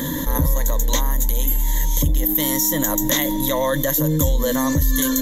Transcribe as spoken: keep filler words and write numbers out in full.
It's like a blind date. Picket fence in a backyard, that's a goal that I'ma stick